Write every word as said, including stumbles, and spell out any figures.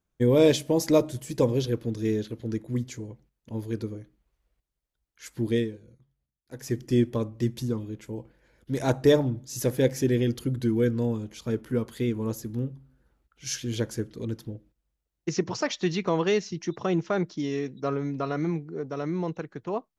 Mais ouais, je pense là tout de suite, en vrai, je répondrais, je répondrais que oui, tu vois. En vrai de vrai. Je pourrais euh, accepter par dépit, en vrai, tu vois. Mais à terme, si ça fait accélérer le truc de ouais, non, euh, tu travailles plus après, et voilà, c'est bon, j- j'accepte, honnêtement. Et c'est pour ça que je te dis qu'en vrai, si tu prends une femme qui est dans le, dans la même, dans la même mentale que toi,